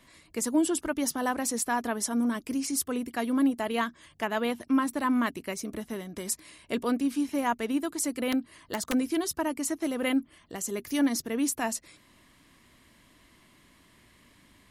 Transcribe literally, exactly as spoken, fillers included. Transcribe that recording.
que según sus propias palabras está atravesando una crisis política y humanitaria cada vez más dramática y sin precedentes. El pontífice ha pedido que se creen las condiciones para que se celebren las elecciones previstas.